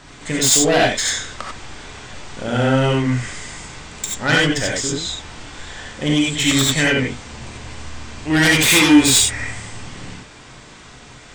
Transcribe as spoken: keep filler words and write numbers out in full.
you can select, um, I'm in Texas, and you can choose Academy. We're going to choose